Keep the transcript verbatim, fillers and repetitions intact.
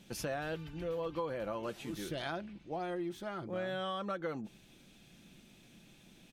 Sad? No, well, go ahead. I'll let you do sad? it. Sad? Why are you sad? Well, man? I'm not going to